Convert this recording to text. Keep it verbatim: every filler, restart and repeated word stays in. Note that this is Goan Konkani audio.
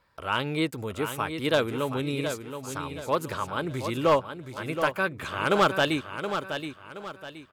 रांगेंत म्हजे फाटीं राविल्लो मनीस सामकोच घामान भिजिल्लो आनी ताका घाण मारताली.